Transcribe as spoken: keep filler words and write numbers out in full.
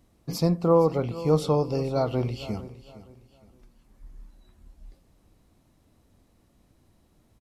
El centro religioso de la religión.